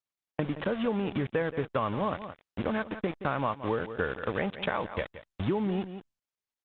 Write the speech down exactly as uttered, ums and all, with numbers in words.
And because you'll meet your therapist online, you don't have to take time off work or arrange childcare. You'll meet